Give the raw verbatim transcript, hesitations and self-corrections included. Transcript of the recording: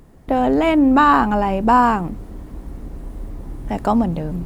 เดินเล่นบ้างอะไรบ้างแต่ก็เหมือนเดิม